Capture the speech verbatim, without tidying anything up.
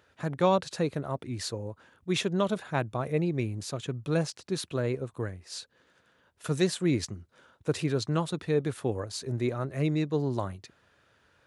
Had God taken up Esau, we should not have had by any means such a blessed display of grace. For this reason, that he does not appear before us in the unamiable light,